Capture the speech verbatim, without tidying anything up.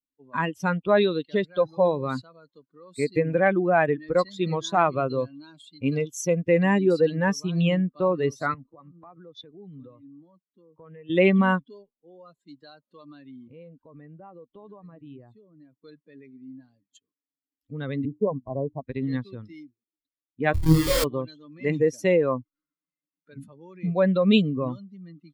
al santuario de Czestochowa, que tendrá lugar el próximo sábado en el centenario del nacimiento de San Juan Pablo segundo, con el lema "He encomendado todo a María", una bendición para esa peregrinación. Y a todos les deseo un buen domingo